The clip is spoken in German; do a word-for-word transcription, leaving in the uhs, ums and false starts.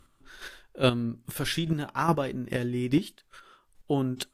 ähm, verschiedene Arbeiten erledigt und